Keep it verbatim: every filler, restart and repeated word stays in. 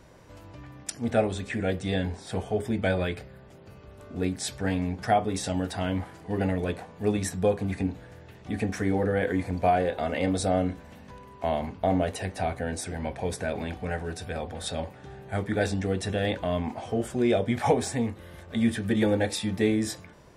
we thought it was a cute idea, and so hopefully by like late spring, probably summertime, we're gonna like release the book, and you can you can pre-order it or you can buy it on Amazon. Um, on my TikTok or Instagram, I'll post that link whenever it's available. So I hope you guys enjoyed today. Um, hopefully I'll be posting a YouTube video in the next few days.